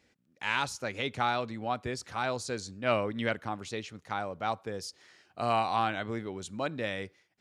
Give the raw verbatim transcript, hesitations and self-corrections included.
asked like, hey, Kyle, do you want this? Kyle says no. And you had a conversation with Kyle about this uh, on, I believe it was Monday.